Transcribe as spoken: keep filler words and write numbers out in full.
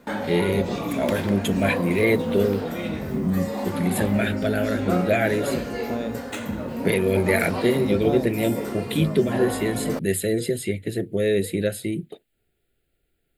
eh, ahora es mucho más directo, utilizan más palabras vulgares, pero el de antes yo creo que tenía un poquito más de ciencia, de esencia, si es que se puede decir así,